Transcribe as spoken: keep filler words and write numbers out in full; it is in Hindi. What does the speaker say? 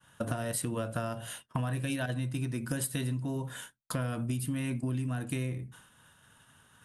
था, ऐसे हुआ था। हमारे कई राजनीतिक दिग्गज थे जिनको क बीच में गोली मार के